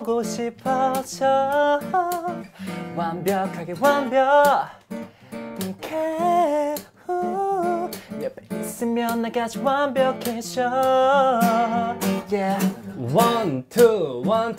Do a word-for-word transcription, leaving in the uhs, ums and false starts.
보고 싶어져 완벽하게 완벽해 옆에 있으면 나까지 완벽해져 yeah. One, two, one,